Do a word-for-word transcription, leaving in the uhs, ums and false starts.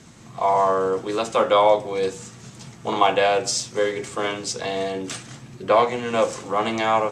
our we left our dog with one of my dad's very good friends, and the dog ended up running out of